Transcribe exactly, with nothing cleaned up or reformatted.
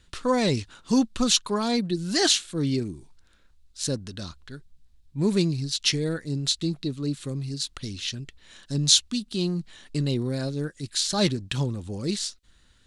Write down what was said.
"Pray, who prescribed this for you?" said the doctor, moving his chair instinctively from his patient, and speaking in a rather excited tone of voice.